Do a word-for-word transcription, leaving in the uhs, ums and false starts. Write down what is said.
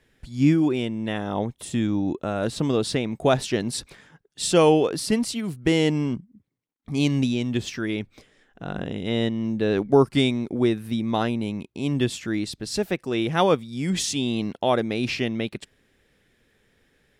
you in now to uh, some of those same questions. So since you've been in the industry uh, and uh, working with the mining industry specifically, how have you seen automation make its